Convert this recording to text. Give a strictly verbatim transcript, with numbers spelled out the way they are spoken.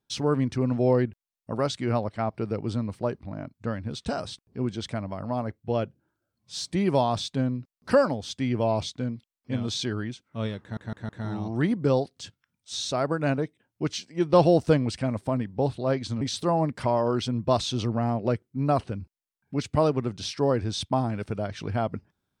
swerving to avoid a rescue helicopter that was in the flight plan during his test. It was just kind of ironic. But Steve Austin, Colonel Steve Austin in yeah. the series, oh yeah, Colonel rebuilt cybernetic, which the whole thing was kind of funny. Both legs, and he's throwing cars and buses around like nothing, which probably would have destroyed his spine if it actually happened.